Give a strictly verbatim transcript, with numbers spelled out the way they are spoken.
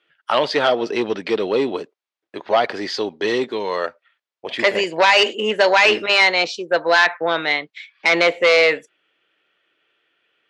I don't see how I was able to get away with. Why? Because he's so big, or what you? Because he's white. He's a white man, and she's a black woman, and this is